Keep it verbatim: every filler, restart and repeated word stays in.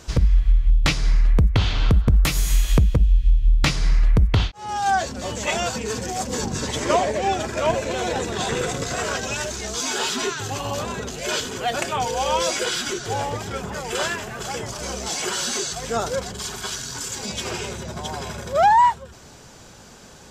Shot.